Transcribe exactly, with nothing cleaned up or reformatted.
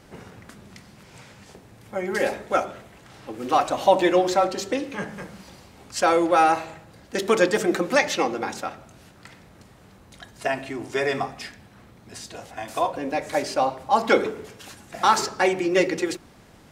Oh, you're here. Well, I would like to hog it all, so to speak. So, uh, let's put a different complexion on the matter. Thank you very much, Mister Hancock. In that case, uh, I'll do it. Thank Us you. A B negatives.